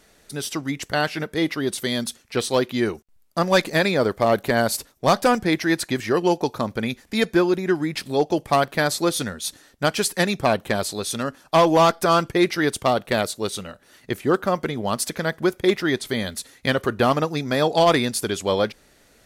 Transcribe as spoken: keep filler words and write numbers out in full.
to reach passionate Patriots fans just like you. Unlike any other podcast, Locked On Patriots gives your local company the ability to reach local podcast listeners. Not just any podcast listener, a Locked On Patriots podcast listener. If your company wants to connect with Patriots fans and a predominantly male audience that is well-educated,